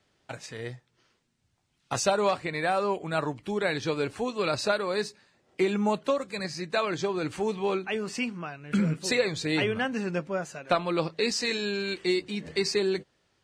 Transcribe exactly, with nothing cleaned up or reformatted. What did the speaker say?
Azaro ha generado una ruptura en el show del fútbol. Azaro es el motor que necesitaba el show del fútbol. Hay un cisma en el show del fútbol. Sí, hay un cisma. Hay un antes y un después de Azaro. Estamos los, es el, eh, es el